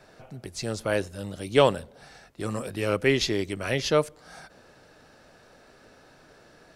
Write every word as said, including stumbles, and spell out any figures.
bzw. den Regionen. Die, die Europäische Gemeinschaft